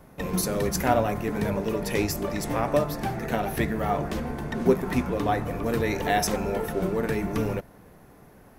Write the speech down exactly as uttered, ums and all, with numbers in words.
And so it's kind of like giving them a little taste with these pop-ups to kind of figure out what the people are like and what are they asking more for, what are they doing.